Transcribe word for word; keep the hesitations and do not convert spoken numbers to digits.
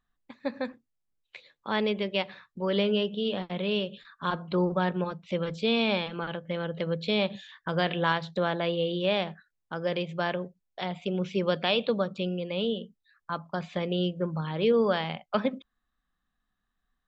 और नहीं तो क्या। बोलेंगे कि अरे आप दो बार मौत से बचे हैं, मरते मरते बचे हैं, अगर लास्ट वाला यही है, अगर इस बार ऐसी मुसीबत आई तो बचेंगे नहीं, आपका शनि एकदम भारी हुआ है। और